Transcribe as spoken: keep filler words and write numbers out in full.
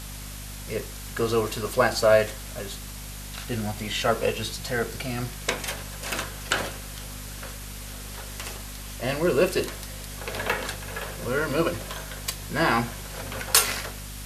it goes over to the flat side. I just didn't want these sharp edges to tear up the cam. And we're lifted. We're moving. Now,